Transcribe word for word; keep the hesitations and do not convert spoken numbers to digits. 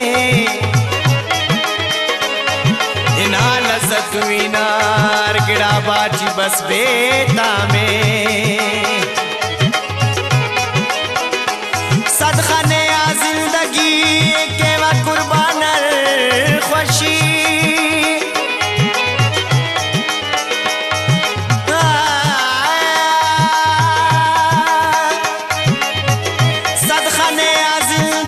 इनाल सतवीनार गिड़ा बाजी बस बेता में सदखाने आ जिंदगी के वा कुर्बानर खुशी